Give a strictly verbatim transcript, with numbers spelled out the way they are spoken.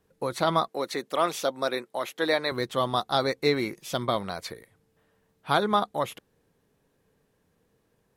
ઓછામાં ઓછી ત્રણ સબમરીન ઓસ્ટ્રેલિયાને વેચવામાં આવે એવી સંભાવના છે. હાલમાં ઓસ્ટ્રેલિયા